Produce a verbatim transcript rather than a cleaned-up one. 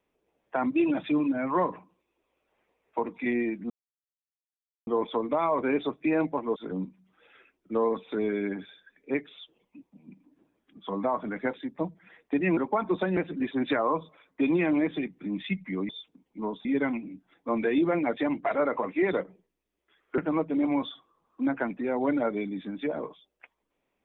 también ha sido un error, porque los soldados de esos tiempos, los, los eh, ex soldados del ejército, tenían, pero ¿cuántos años licenciados tenían ese principio? Los eran, donde iban hacían parar a cualquiera. Pero no tenemos una cantidad buena de licenciados.